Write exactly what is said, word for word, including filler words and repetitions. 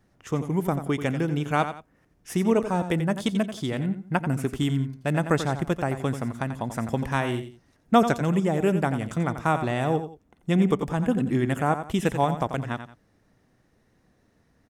ชวนคุณผู้ฟังคุยกันเรื่องนี้ครับศรีบุรพาเป็นนักคิดนักเขียนนักหนังสือพิมพ์และนักประชาธิปไตยคนสำคัญของสังคมไทยนอกจากนวนิยายเรื่องดังอย่างข้างหลังภาพแล้วยังมีบทประพันธ์เรื่องอื่นๆนะครับที่สะท้อนต่อปัญหา